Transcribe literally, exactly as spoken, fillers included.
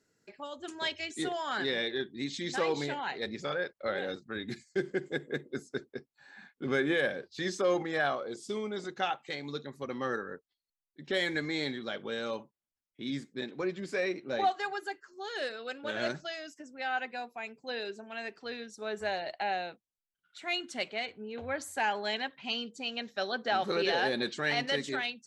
I called him like I saw him. Yeah, yeah he, she nice sold me. Shot. Yeah, you saw that? All right, yeah. That's pretty good. But yeah, she sold me out. As soon as the cop came looking for the murderer, he came to me and he was like, well, he's been, what did you say? Like, well, there was a clue, and one uh-huh. of the clues, because we ought to go find clues, and one of the clues was a, a train ticket, and you were selling a painting in Philadelphia, Philadelphia and the train and ticket. The train